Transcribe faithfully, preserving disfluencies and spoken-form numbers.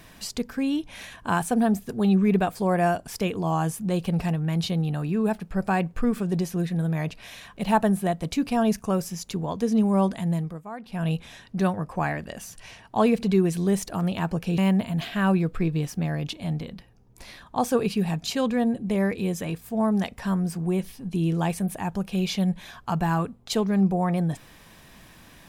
decree. Uh, sometimes when you read about Florida state laws, they can kind of mention, you know, you have to provide proof of the dissolution of the marriage. It happens that the two counties closest to Walt Disney World and then Brevard County don't require this. All you have to do is list on the application and how your previous marriage ended. Also, if you have children, there is a form that comes with the license application about children born in the